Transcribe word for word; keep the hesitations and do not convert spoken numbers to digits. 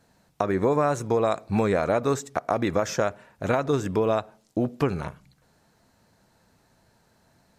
aby vo vás bola moja radosť a aby vaša radosť bola úplná.